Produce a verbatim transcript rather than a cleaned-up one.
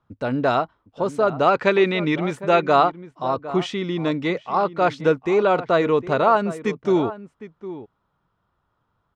ತಂಡ ಹೊಸ ದಾಖಲೆನೇ ನಿರ್ಮಿಸ್ದಾಗ ಆ ಖುಷಿಲಿ ನಂಗೆ ಆಕಾಶ್ದಲ್ ತೇಲಾಡ್ತಾ ಇರೋ ಥರ ಅನ್ಸ್ತಿತ್ತು.